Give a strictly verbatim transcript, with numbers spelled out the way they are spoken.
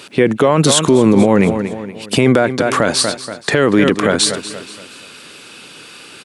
He had gone to school in the morning. He came back depressed, terribly depressed.